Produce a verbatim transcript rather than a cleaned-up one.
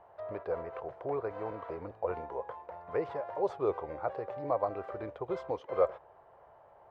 mit der Metropolregion Bremen-Oldenburg. Welche Auswirkungen hat der Klimawandel für den Tourismus oder